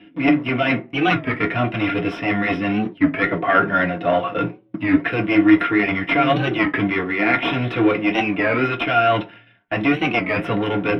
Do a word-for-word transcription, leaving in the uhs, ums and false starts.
You, you might you might pick a company for the same reason you pick a partner in adulthood. You could be recreating your childhood. You could be a reaction to what you didn't get as a child. I do think it gets a little bit